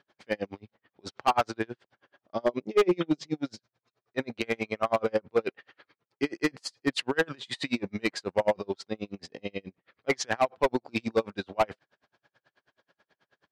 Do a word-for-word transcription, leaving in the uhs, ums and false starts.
family was positive. Um, yeah, he was he was in a gang and all that, but it, it's it's rare that you see a mix of all those things. And like I said, how publicly he loved his wife